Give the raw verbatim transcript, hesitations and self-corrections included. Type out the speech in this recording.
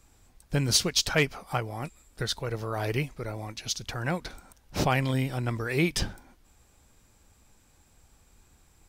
Then the switch type I want. There's quite a variety, but I want just a turnout. Finally, on number eight,